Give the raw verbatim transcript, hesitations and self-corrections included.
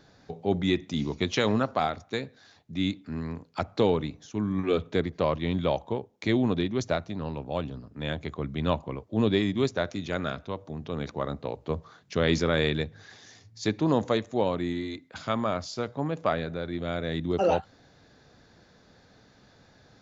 obiettivo, che c'è una parte di mh, attori sul territorio in loco che uno dei due stati non lo vogliono, neanche col binocolo. Uno dei due stati già nato appunto nel quarantotto, cioè Israele. Se tu non fai fuori Hamas, come fai ad arrivare ai due allora, popoli?